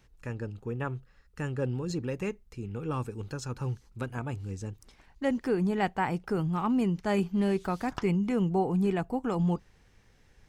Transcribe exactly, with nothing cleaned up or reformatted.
Càng gần cuối năm, càng gần mỗi dịp lễ Tết thì nỗi lo về ùn tắc giao thông vẫn ám ảnh người dân. Đơn cử như là tại cửa ngõ miền Tây, nơi có các tuyến đường bộ như là quốc lộ một